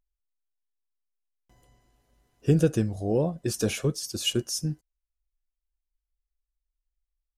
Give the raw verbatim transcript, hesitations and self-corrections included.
Hinter dem Rohr ist der Schutz des Schützen